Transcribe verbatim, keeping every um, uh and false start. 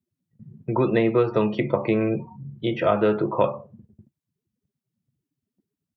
good neighbours don't keep talking each other to court